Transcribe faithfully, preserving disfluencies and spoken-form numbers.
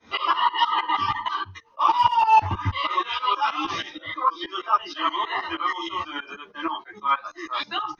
C'est vraiment chose de talent en fait.